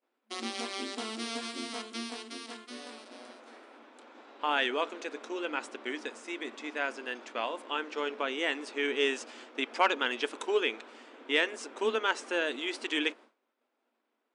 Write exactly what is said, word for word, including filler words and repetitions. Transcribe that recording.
Hi, welcome to the Cooler Master booth at C eBIT two thousand twelve. I'm joined by Jens, who is the product manager for cooling. Jens, Cooler Master used to do liquid